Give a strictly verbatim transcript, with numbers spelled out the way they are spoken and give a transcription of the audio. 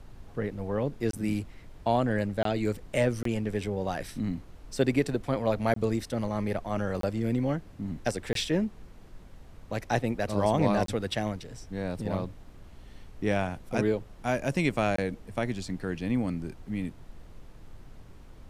right in the world is the honor and value of every individual life. Mm. So to get to the point where like my beliefs don't allow me to honor or love you anymore mm. as a Christian, like I think that's oh, wrong, that's and that's where the challenge is. Yeah, that's wild. Know? Yeah, for I, real. I, I think if I if I could just encourage anyone that I mean,